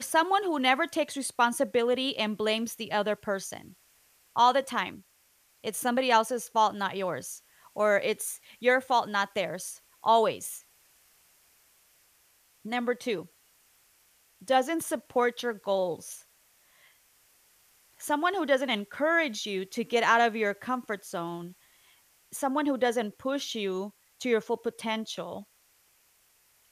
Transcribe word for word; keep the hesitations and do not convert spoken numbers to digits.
someone who never takes responsibility and blames the other person all the time. It's somebody else's fault, not yours. Or it's your fault, not theirs. Always. Number two, doesn't support your goals. Someone who doesn't encourage you to get out of your comfort zone. Someone who doesn't push you to your full potential.